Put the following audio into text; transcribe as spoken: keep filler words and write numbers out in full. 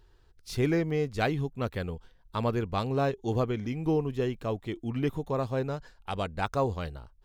ছেলে মেয়ে যাই হোক না কেন, আমাদের বাংলায় ওভাবে লিঙ্গ অনুযায়ী কাউকে উল্লেখও করা হয় না, আবার ডাকাও হয় না